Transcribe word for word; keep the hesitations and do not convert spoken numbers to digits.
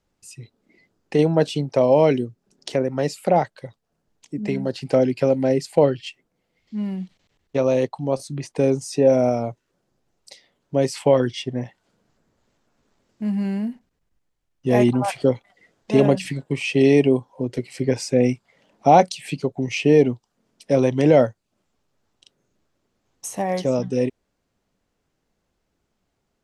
Tem uma tinta óleo que ela é mais fraca. E hum. tem uma tinta óleo que ela é mais forte. Hum. Ela é com uma substância mais forte, né? Uhum. E aí é, não fica... Tem é. uma que fica com cheiro, outra que fica sem. A que fica com cheiro, ela é melhor. Certo. Que ela adere